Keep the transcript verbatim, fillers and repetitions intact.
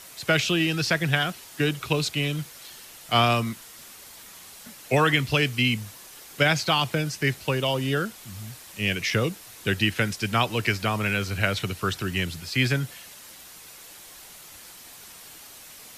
especially in the second half. Good, close game. Um, Oregon played the best offense they've played all year, mm-hmm. and it showed. Their defense did not look as dominant as it has for the first three games of the season.